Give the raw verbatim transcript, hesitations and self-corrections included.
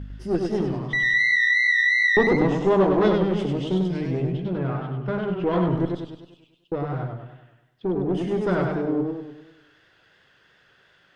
自信吗？我怎么说呢？我也不是什么身材匀称呀，但是主要你不是爱，就无需在乎